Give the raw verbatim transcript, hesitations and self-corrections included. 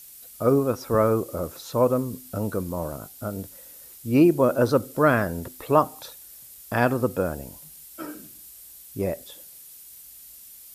overthrow of Sodom and Gomorrah, and ye were as a brand plucked out of the burning. Yet